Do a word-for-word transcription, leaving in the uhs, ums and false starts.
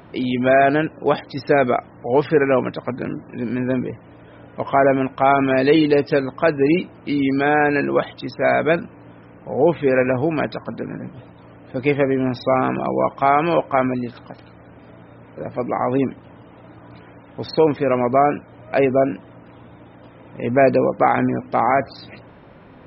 إيمانا واحتسابا غفر له ما تقدم من ذنبه. وقال من قام ليلة القدر إيمانا واحتسابا غفر له ما تقدم من ذنبه. فكيف بمن صام وقام وقام ليلة القدر؟ هذا فضل عظيم. والصوم في رمضان أيضا عبادة وطاعة من الطاعات